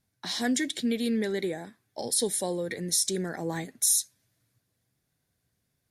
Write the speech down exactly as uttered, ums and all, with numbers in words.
A hundred Canadian militia also followed in the steamer Alliance.